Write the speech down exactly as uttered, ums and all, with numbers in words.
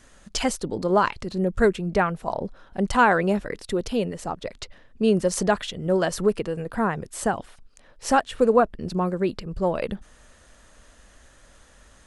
Testable delight at an approaching downfall, untiring efforts to attain this object, means of seduction no less wicked than the crime itself. Such were the weapons Marguerite employed.